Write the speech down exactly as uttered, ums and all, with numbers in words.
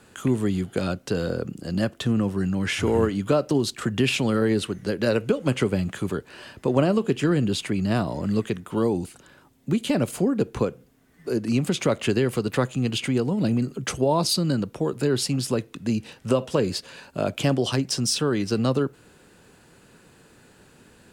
Vancouver, you've got uh, Neptune over in North Shore. Mm-hmm. You've got those traditional areas with, that, that have built Metro Vancouver. But when I look at your industry now and look at growth, we can't afford to put the infrastructure there for the trucking industry alone. I mean, Tsawwassen and the port there seems like the the place. Uh, Campbell Heights in Surrey is another